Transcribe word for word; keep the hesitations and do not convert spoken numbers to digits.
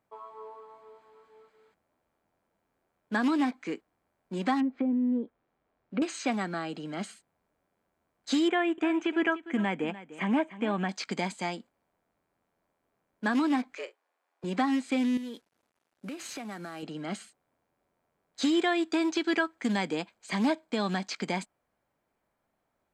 まもなくにばん線に列車が参ります。黄色い点字ブロックまで下がってお待ちください。まもなくにばん線に列車が参ります。黄色い点字ブロックまで下がってお待ちください。